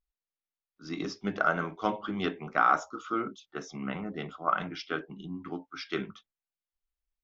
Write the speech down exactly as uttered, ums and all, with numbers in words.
Sie ist mit einem komprimierten Gas gefüllt, dessen Menge den voreingestellten Innendruck bestimmt.